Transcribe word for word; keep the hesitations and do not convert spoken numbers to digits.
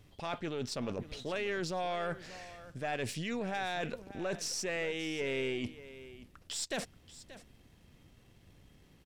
popular some of the players are, that if you had, let's say, a Steph